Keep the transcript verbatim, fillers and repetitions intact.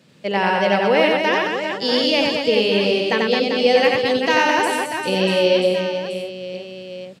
de la, de la huerta, y este, también piedras pintadas, eh,